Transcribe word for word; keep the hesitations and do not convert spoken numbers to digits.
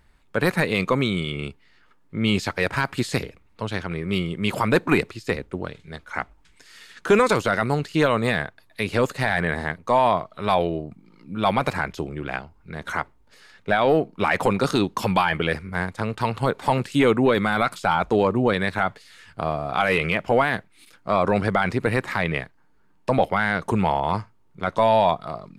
ประเทศไทยเองก็มีมีศักยภาพพิเศษต้องใช้คำนี้มีมีความได้เปรียบพิเศษด้วยนะครับคือนอกจากอุตสาหกรรมท่องเที่ยวแล้วเนี่ยไอ้ healthcare เนี่ยนะฮะก็เราเรามาตรฐานสูงอยู่แล้วนะครับแล้วหลายคนก็คือ combine ไปเลยนะทั้งท่องท่องเที่ยวด้วยมารักษาตัวด้วยนะครับเอ่ออะไรอย่างเงี้ยเพราะว่าเอ่อโรงพยาบาลที่ประเทศไทยเนี่ยต้องบอกว่าคุณหมอแล้วก็